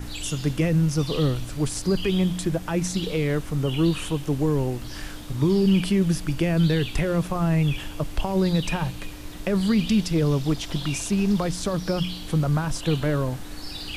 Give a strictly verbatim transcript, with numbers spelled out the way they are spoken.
of the gens of Earth were slipping into the icy air from the roof of the world. The moon cubes began their terrifying, appalling attack, every detail of which could be seen by Sarka from the master barrel.